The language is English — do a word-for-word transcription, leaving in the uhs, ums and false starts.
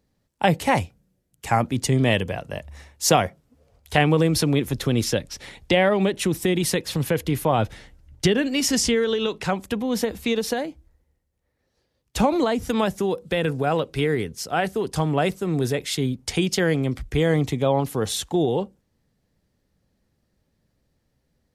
Okay, can't be too mad about that. So, Kane Williamson went for twenty-six. Daryl Mitchell, thirty-six from fifty-five. Didn't necessarily look comfortable, is that fair to say? Tom Latham, I thought, batted well at periods. I thought Tom Latham was actually teetering and preparing to go on for a score.